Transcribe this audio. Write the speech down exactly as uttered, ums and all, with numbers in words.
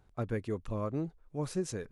I beg your pardon, what is it?